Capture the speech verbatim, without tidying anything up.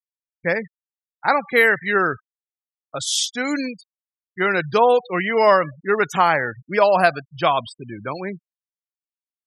Okay? I don't care if you're a student, you're an adult, or you are, you're retired. We all have jobs to do, don't we?